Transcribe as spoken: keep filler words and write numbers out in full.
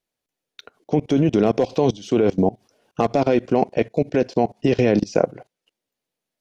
Compte tenu de l'importance du soulèvement, un pareil plan est complètement irréalisable.